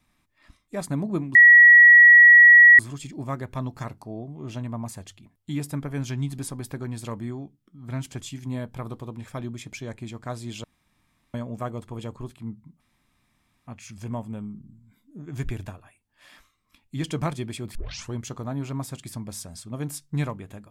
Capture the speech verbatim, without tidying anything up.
Jasne, mógłbym zwrócić uwagę panu Karku, że nie ma maseczki. I jestem pewien, że nic by sobie z tego nie zrobił. Wręcz przeciwnie, prawdopodobnie chwaliłby się przy jakiejś okazji, że moją uwagę odpowiedział krótkim, acz wymownym wypierdalaj. I jeszcze bardziej by się utwierdził w swoim przekonaniu, że maseczki są bez sensu. No więc nie robię tego.